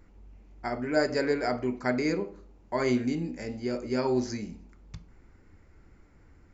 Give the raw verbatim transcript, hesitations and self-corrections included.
Abdullah Jalil Abdul Qadir, Oi Lin and Yao Zi.